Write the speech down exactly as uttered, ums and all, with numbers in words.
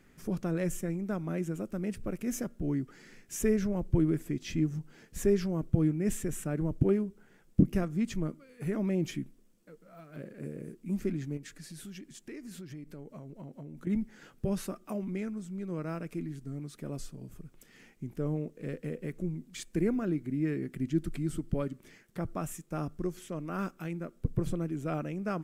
fortalece ainda mais exatamente para que esse apoio seja um apoio efetivo, seja um apoio necessário, um apoio que a vítima realmente, é, infelizmente, que se suje- esteve sujeita a, a, a um crime, possa ao menos minorar aqueles danos que ela sofra. Então, é, é, é com extrema alegria, eu acredito que isso pode capacitar, profissionar ainda, profissionalizar ainda